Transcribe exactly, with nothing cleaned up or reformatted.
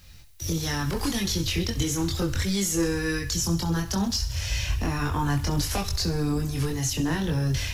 Il y a beaucoup d'inquiétudes, des entreprises qui sont en attente, euh, en attente forte au niveau national.